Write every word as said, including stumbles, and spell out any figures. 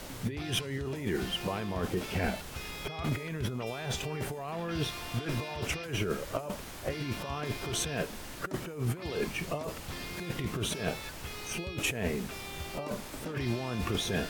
These are your leaders by market cap. Top gainers in the last twenty-four hours, BidVol Treasure up eighty-five percent, Crypto Village up fifty percent, Flowchain up thirty-one percent,